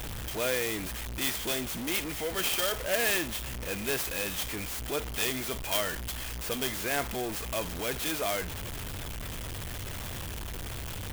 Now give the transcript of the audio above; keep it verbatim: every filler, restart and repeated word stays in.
planes. These planes meet and form a sharp edge, and this edge can split things apart. Some examples of wedges are